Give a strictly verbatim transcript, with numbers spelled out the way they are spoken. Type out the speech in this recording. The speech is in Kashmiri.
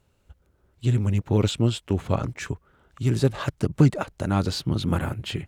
ییٚلہ منی پورس منٛز طوفان چھ ییٚلہ زن ہتہٕ بٔدۍ اتھ تنازس منٛز مران چھِ ۔